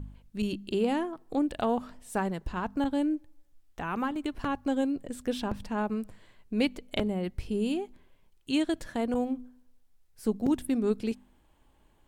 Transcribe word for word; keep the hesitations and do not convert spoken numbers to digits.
wie er und auch seine Partnerin, damalige Partnerin, es geschafft haben, mit N L P ihre Trennung so gut wie möglich